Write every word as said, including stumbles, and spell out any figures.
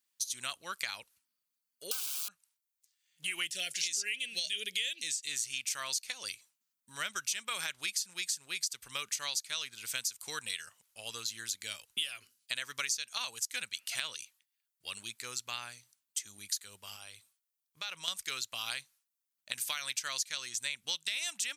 do not work out, or you wait till after is, spring and well, do it again? Is is he Charles Kelly? Remember, Jimbo had weeks and weeks and weeks to promote Charles Kelly to defensive coordinator all those years ago. Yeah. And everybody said, oh, it's going to be Kelly. One week goes by, two weeks go by, about a month goes by, and finally Charles Kelly is named. Well, damn, Jimbo,